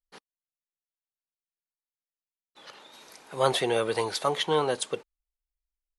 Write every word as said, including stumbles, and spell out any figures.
Once we know everything is functional, let's put